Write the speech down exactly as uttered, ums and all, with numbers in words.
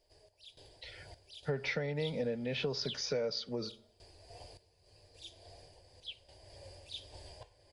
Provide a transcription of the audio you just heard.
Her training and initial success was